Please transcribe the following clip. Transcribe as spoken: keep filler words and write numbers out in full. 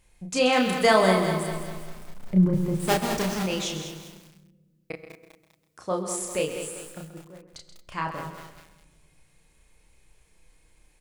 Damned villains! And with the sudden detonation, close space of the great cabin.